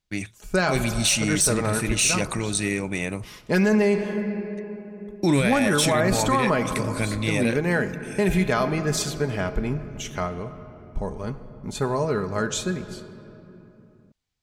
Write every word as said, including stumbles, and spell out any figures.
Poi mi dici se preferisci a close o meno. And then they Uno è wonder why a storm might close and leave an area. And if you doubt me, this has been happening in Chicago, Portland, and several other large cities.